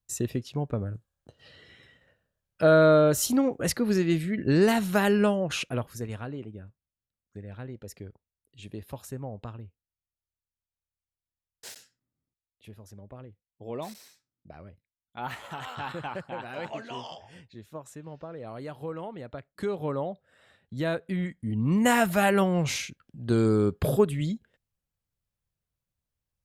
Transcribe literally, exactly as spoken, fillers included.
C'est effectivement pas mal. Euh, sinon, est-ce que vous avez vu l'avalanche? Alors, vous allez râler, les gars. Vous allez râler parce que je vais forcément en parler. Je vais forcément en parler. Roland? Bah ouais. Ah, bah ouais, Roland je, je vais forcément en parler. Alors, il y a Roland, mais il n'y a pas que Roland. Il y a eu une avalanche de produits